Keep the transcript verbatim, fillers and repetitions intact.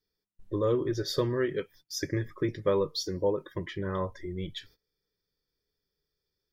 Below is a summary of significantly developed symbolic functionality in each of them.